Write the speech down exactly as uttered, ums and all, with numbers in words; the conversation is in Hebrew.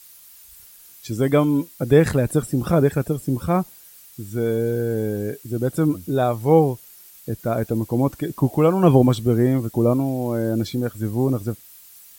שזה גם הדרך לייצר שמחה, הדרך לייצר שמחה, זה, זה בעצם לעבור את, ה, את המקומות, כולנו נעבור משברים, וכולנו אנשים יחזבו, נחזב